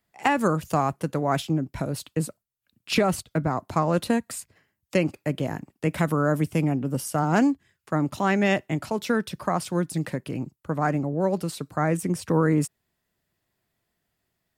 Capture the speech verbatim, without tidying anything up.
ever thought that the Washington Post is just about politics, think again. They cover everything under the sun, from climate and culture to crosswords and cooking, providing a world of surprising stories.